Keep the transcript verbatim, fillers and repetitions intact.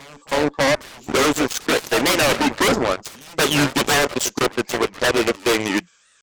phone call. Those are scripts. They may not be good ones, but you develop a script. It's a repetitive thing. You